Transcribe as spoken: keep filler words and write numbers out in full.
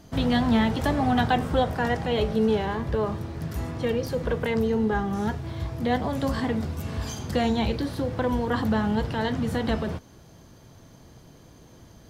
Pinggangnya kita menggunakan full karet kayak gini ya, tuh. Jadi super premium banget, dan untuk harganya itu super murah banget. Kalian bisa dapat